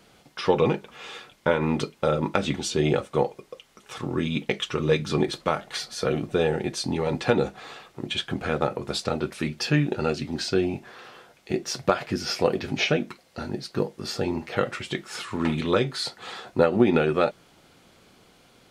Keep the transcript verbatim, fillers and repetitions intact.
trod on it, and um, as you can see, I've got three extra legs on its backs, so there its new antenna. Let me just compare that with the standard V two, and as you can see, its back is a slightly different shape and it's got the same characteristic three legs. Now we know that